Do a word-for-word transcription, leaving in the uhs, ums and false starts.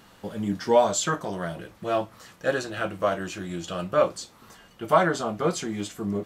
and you draw a circle around it. Well, that isn't how dividers are used on boats. Dividers on boats are used for